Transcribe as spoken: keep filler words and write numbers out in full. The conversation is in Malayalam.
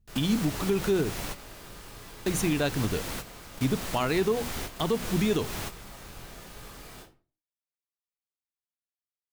ഈ ബുക്കുകൾക്ക് പൈസ ഈടാക്കുന്നത് ഇത് പഴയതോ അതോ പുതിയതോ?